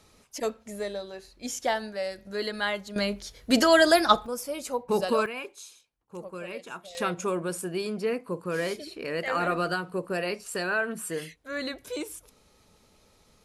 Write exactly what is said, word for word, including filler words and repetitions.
Çok güzel olur. İşkembe, böyle mercimek. Bir de oraların atmosferi çok güzel. Kokoreç. Kokoreç. Kokoreç Akşam severim. çorbası deyince kokoreç. Evet, Evet. arabadan kokoreç sever misin? Böyle pis